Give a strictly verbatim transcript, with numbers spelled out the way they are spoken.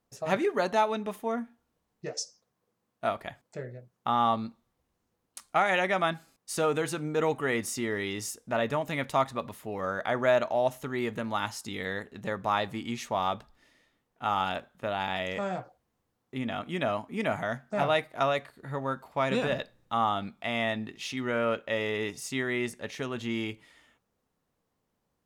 Have you read that one before? Yes. Oh, okay. Very good. Um, all right, I got mine. So there's a middle grade series that I don't think I've talked about before. I read all three of them last year. They're by V E Schwab. Uh, that I, oh, yeah. you know, you know, you know her. Yeah. I like I like her work quite a yeah. bit. Um, and she wrote a series, a trilogy